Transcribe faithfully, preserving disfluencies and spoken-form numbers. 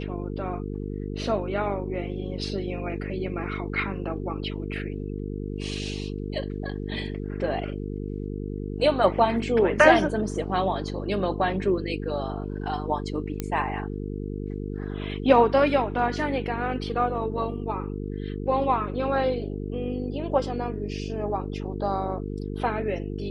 球的首要原因是因为可以买好看的网球裙。对，你有没有关注，既然你这么喜欢网球，你有没有关注那个呃网球比赛啊？有的有的，像你刚刚提到的温网，温网因为嗯英国相当于是网球的发源地，